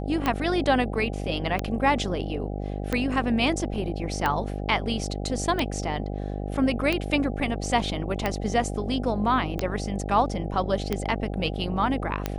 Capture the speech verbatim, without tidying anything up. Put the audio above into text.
You have really done a great thing, and I congratulate you, for you have emancipated yourself, at least to some extent, from the great fingerprint obsession which has possessed the legal mind ever since Galton published his epoch-making monograph.